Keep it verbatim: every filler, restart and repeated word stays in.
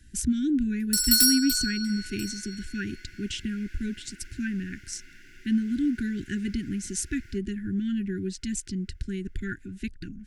A small boy was busily reciting the phases of the fight, which now approached its climax, and the little girl evidently suspected that her monitor was destined to play the part of victim.